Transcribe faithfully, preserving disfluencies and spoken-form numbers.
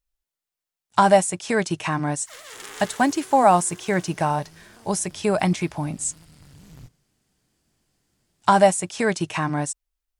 Are there security cameras, a twenty-four hour security guard, or secure entry points? Are there security cameras,